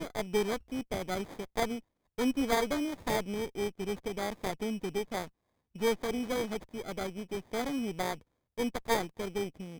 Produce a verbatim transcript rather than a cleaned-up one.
کہ عبدالرب کی پیدائش سے قبل ان کی والدہ نے خواب میں ایک رشتہ دار خاتون کو دیکھا جو فریضہ حج کی ادائیگی کے فوراً ہی بعد انتقال کر گئی تھیں۔